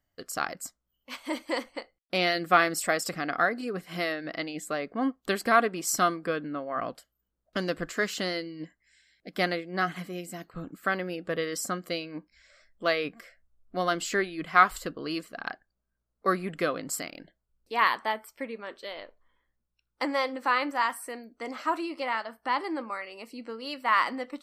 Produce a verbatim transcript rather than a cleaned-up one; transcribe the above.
sides. And Vimes tries to kind of argue with him, and he's like, well, there's got to be some good in the world. And the patrician, again, I do not have the exact quote in front of me, but it is something like, well, I'm sure you'd have to believe that, or you'd go insane. Yeah, that's pretty much it. And then Vimes asks him, then how do you get out of bed in the morning if you believe that? And the